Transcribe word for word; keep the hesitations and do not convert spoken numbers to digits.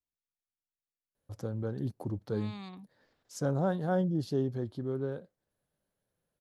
Ben ilk gruptayım. Hmm. Sen hangi, hangi şeyi peki böyle